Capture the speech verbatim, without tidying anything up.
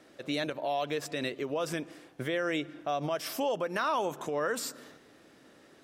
at the end of August, and it, it wasn't very uh, much full. But now, of course,